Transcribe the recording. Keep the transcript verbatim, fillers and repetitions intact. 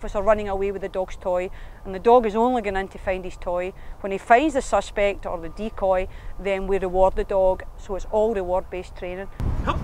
Officer running away with the dog's toy, and the dog is only going in to find his toy. When he finds the suspect or the decoy, then we reward the dog, so it's all reward based training.